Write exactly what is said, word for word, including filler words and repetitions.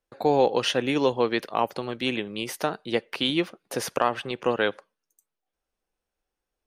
такого ошалілого від автомобілів міста, як Київ, це справжній прорив.